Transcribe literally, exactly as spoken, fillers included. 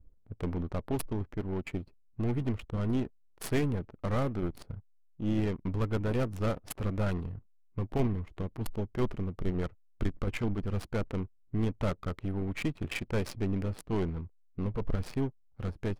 это будут апостолы в первую очередь, мы увидим, что они ценят, радуются и благодарят за страдания. Мы помним, что апостол Петр, например, предпочел быть распятым не так, как его учитель, считая себя недостойным, но попросил распять